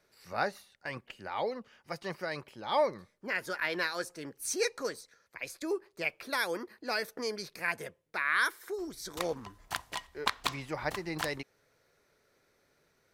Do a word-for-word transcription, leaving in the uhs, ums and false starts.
Was? Ein Clown? Was denn für ein Clown? Na, so einer aus dem Zirkus. Weißt du, der Clown läuft nämlich gerade barfuß rum. Äh, wieso hat er denn seine